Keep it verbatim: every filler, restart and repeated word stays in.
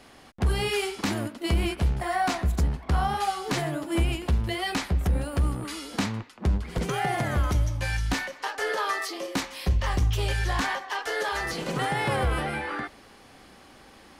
We could be after all that we've been through. Yeah, I belong to you. I can't lie, I belong to you, babe.